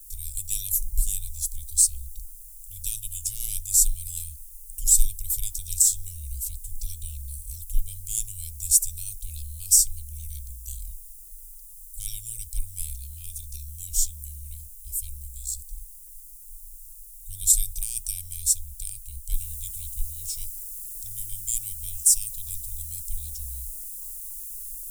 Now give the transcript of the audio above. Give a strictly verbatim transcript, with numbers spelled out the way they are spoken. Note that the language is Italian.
ed ella fu piena di Spirito Santo. Gridando di gioia disse a Maria: tu sei la preferita dal Signore fra tutte le donne, e il tuo bambino è destinato alla massima gloria di Dio. Quale onore per me, la madre del mio Signore, a farmi visita. Quando sei entrata e mi hai salutato, appena ho udito la tua voce, il mio bambino è balzato dentro di me per la gioia.